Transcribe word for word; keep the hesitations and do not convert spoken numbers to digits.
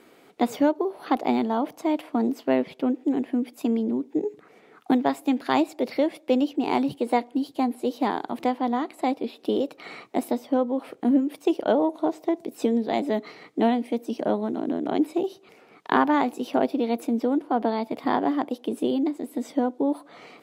Das Hörbuch hat eine Laufzeit von zwölf Stunden und fünfzehn Minuten. Und was den Preis betrifft, bin ich mir ehrlich gesagt nicht ganz sicher. Auf der Verlagsseite steht, dass das Hörbuch fünfzig Euro kostet, beziehungsweise neunundvierzig Euro neunundneunzig. Aber als ich heute die Rezension vorbereitet habe, habe ich gesehen, dass es das Hörbuch